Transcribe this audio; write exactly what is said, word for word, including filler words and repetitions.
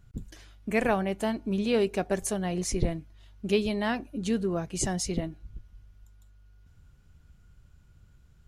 Gerra honetan milioika pertsona hil ziren, gehienak juduak izan ziren.